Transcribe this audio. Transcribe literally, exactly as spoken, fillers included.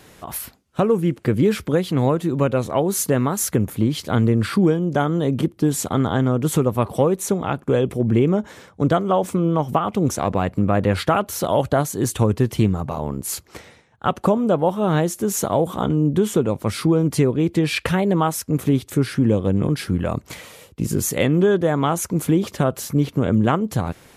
Hallo Wiebke, wir sprechen heute über das Aus der Maskenpflicht an den Schulen. Dann gibt es an einer Düsseldorfer Kreuzung aktuell Probleme und dann laufen noch Wartungsarbeiten bei der Stadt. Auch das ist heute Thema bei uns. Ab kommender Woche heißt es auch an Düsseldorfer Schulen theoretisch keine Maskenpflicht für Schülerinnen und Schüler. Dieses Ende der Maskenpflicht hat nicht nur im Landtag